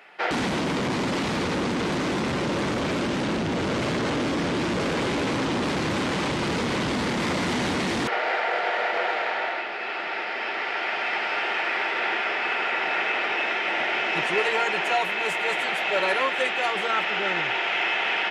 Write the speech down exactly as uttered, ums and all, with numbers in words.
It's really hard to tell from this distance, but I don't think that was off the ground.